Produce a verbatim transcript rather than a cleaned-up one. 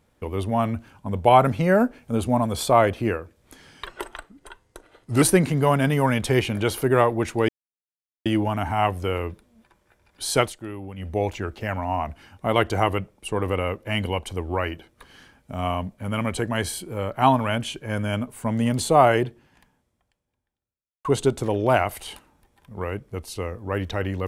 There's one on the bottom here, and there's one on the side here. This thing can go in any orientation. Just figure out which way you want to have the set screw when you bolt your camera on. I like to have it sort of at an angle up to the right. Um, and then I'm going to take my uh, Allen wrench, and then from the inside, twist it to the left. Right, that's uh, righty-tighty, lefty.